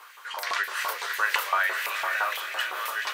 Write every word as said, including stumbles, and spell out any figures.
Calling for French by eight thousand two hundred.